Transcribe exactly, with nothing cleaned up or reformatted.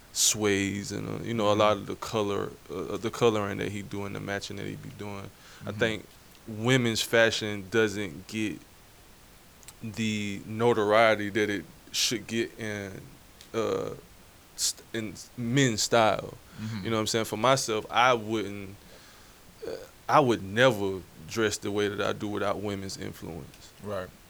sways and uh, you know, mm-hmm. a lot of the color, uh, the coloring that he doing, the matching that he be doing. Mm-hmm. I think women's fashion doesn't get the notoriety that it should get in uh, st- in men's style. Mm-hmm. You know what I'm saying? For myself, I wouldn't, uh, I would never dress the way that I do without women's influence. Right.